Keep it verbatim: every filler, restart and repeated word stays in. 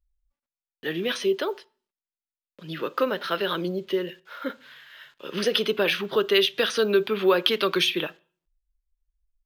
La lumière s'est éteinte? On y voit comme à travers un Minitel. Vous inquiétez pas, je vous protège, personne ne peut vous hacker tant que je suis là.